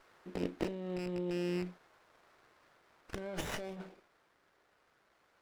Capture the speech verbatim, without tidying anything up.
Mm, no sé.